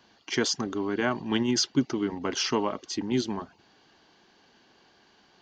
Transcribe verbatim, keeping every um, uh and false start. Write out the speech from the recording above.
Честно говоря, мы не испытываем большого оптимизма.